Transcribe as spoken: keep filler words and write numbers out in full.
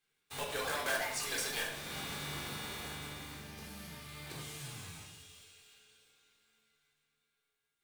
Hope you'll come back and see us again.